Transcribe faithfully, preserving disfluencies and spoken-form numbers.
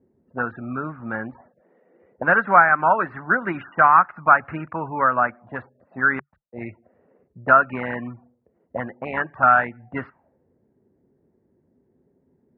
those movements. And that is why I'm always really shocked by people who are like just seriously dug in and anti-dis